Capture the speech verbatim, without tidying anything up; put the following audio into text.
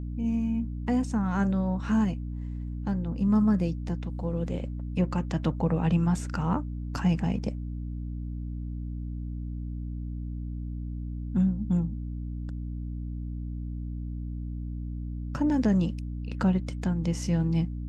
えー、あやさん、あの、はい。あの、今まで行ったところで良かったところありますか？海外で。うんうん。カナダに行かれてたんですよね。